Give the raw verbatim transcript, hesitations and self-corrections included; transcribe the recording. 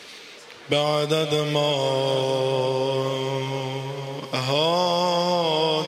بعدد ما أحاط